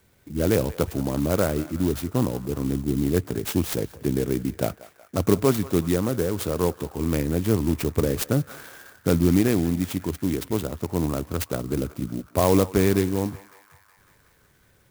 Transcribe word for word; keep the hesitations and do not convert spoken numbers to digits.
Galeotta fu Mamma Rai, i due si conobbero nel duemilatré sul set dell'Eredità. A proposito di Amadeus, a Rocco col manager Lucio Presta, dal duemilaundici costui è sposato con un'altra star della tivù, Paola Perego.